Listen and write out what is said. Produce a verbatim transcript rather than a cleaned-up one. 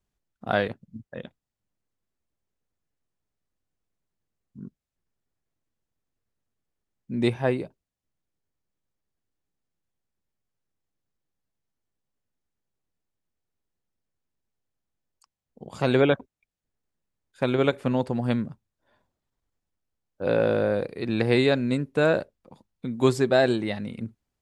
ايوه ايوه. دي حقيقة. وخلي بالك، خلي بالك في نقطة مهمة، آه اللي هي ان انت الجزء بقى اللي يعني